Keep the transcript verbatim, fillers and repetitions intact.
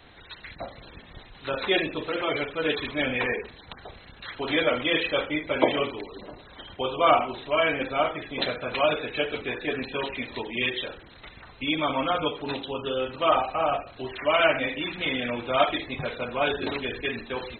da sjednicu predlaže sljedeći dnevni red. Pod jedan, vječka, pitanje i odgovor. Pod dva, usvajanje zapisnika sa dvadeset četvrte sjednice općinskog vijeća. I imamo nadopunu pod dva a, usvajanje izmijenjenog zapisnika sa dvadeset druge sjednice općinskog